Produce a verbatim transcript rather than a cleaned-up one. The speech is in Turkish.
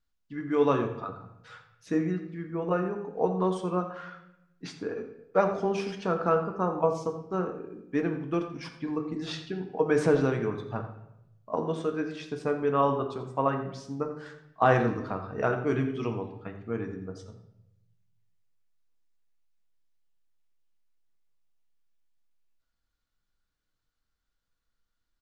gibi bir olay yok kanka. Sevgililik gibi bir olay yok. Ondan sonra işte ben konuşurken kanka tam WhatsApp'ta benim bu dört buçuk yıllık ilişkim o mesajları gördü kanka. Ondan sonra dedik işte sen beni aldatıyorsun falan gibisinden ayrıldı kanka. Yani böyle bir durum oldu kanki. Böyle diyeyim mesela.